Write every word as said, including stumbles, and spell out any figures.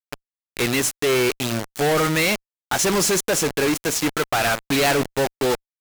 en este informe. Hacemos estas entrevistas siempre para ampliar un poco